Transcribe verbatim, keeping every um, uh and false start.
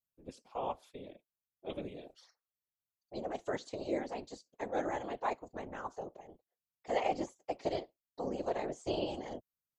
this path for you over the years? You know, my first two years, I just, I rode around on my bike with my mouth open because I just, I couldn't believe what I was seeing. And